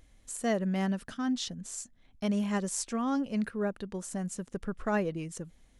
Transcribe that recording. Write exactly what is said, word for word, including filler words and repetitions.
said a man of conscience, and he had a strong incorruptible sense of the proprieties of